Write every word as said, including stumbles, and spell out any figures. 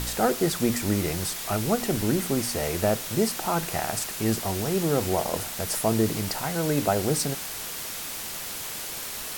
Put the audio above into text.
To start this week's readings, I want to briefly say that this podcast is a labor of love that's funded entirely by listeners.